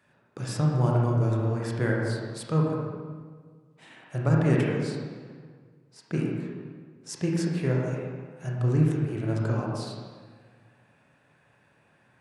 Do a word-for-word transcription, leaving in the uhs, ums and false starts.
by someone among those holy spirits spoken, and by Beatrice, speak, speak securely, and believe them even as gods.